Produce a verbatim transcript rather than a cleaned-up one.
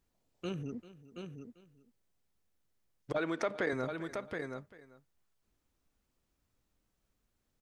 Uhum, uhum. Vale muito a pena, vale muito a pena.